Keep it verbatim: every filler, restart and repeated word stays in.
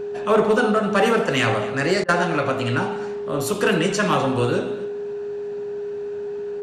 அவர் புதனுடன் பரிவர்த்தனை ஆவார். நிறைய ஜாதகங்களை பார்த்தீங்கன்னா சுக்கிரன் நீச்சமாகும் போது